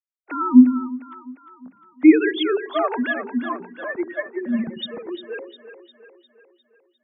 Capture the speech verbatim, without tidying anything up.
The other